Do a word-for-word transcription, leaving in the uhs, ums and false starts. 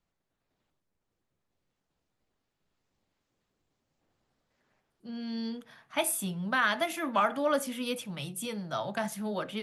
嗯，还行吧，但是玩多了其实也挺没劲的。我感觉我这